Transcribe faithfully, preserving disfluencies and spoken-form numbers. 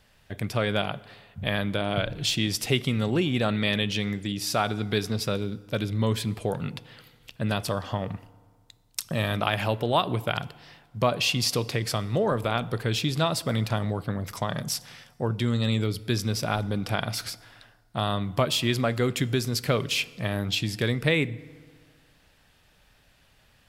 I can tell you that. And uh, she's taking the lead on managing the side of the business that is, that is most important, and that's our home. And I help a lot with that. But she still takes on more of that because she's not spending time working with clients or doing any of those business admin tasks. Um, but she is my go-to business coach, and she's getting paid